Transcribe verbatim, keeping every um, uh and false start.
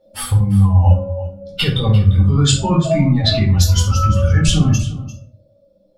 Φωνώ. Και το κεντρικό δεσπότη, μιας και είμαστε στο στούστο έψος,